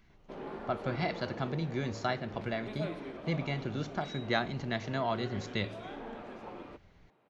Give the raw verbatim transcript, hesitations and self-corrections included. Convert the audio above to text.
But perhaps as the company grew in size and popularity, they began to lose touch with their international audience instead.